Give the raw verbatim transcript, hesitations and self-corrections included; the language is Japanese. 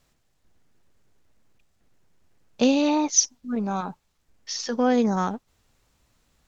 ええー、すごいな。すごいな。